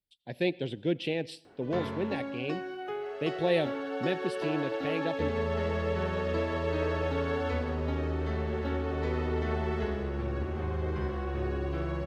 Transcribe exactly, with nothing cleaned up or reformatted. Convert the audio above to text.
I think there's a good chance the Wolves win that game. They play a Memphis team that's banged up. In